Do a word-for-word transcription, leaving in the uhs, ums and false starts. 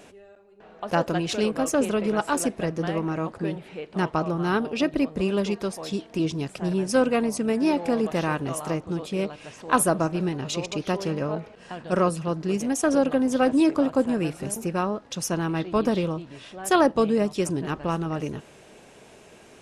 Táto myšlienka sa zrodila asi pred dvoma rokmi. Napadlo nám, že pri príležitosti Týždňa knihy zorganizujeme nejaké literárne stretnutie a zabavíme našich čitateľov. Rozhodli sme sa zorganizovať niekoľkodňový festival, čo sa nám aj podarilo. Celé podujatie sme naplánovali na